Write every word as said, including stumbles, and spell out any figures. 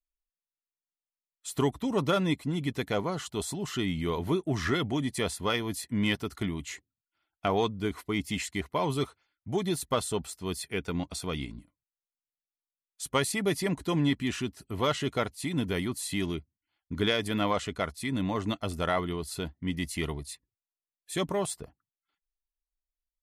Структура данной книги такова, что, слушая ее, вы уже будете осваивать метод-ключ, а отдых в поэтических паузах будет способствовать этому освоению. Спасибо тем, кто мне пишет: ваши картины дают силы. Глядя на ваши картины, можно оздоравливаться, медитировать. Все просто.